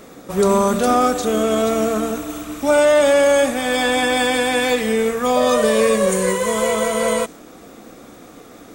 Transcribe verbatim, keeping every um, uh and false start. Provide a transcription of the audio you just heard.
Your daughter, where you rolling river.